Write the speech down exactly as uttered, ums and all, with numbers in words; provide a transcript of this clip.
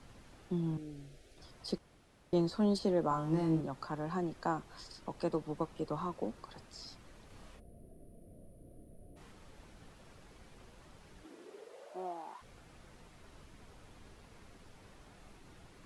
음. 즉인 손실을 막는 역할을 하니까 어깨도 무겁기도 하고 그렇지. 어.